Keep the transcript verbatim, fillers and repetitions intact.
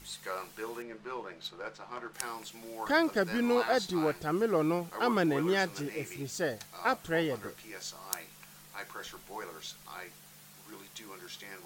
Kanka bino adi watermelon no ama nani agye efiri se aprɛ yɛ de.